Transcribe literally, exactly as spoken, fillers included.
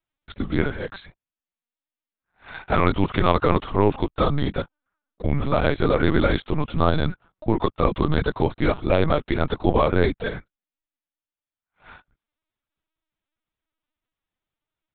sitten virheeksi. Hän oli tuskin alkanut rouskuttaa niitä, kun läheisellä rivillä istunut nainen kurkottautui meitä kohti ja läimäytti häntä kovaa reiteen.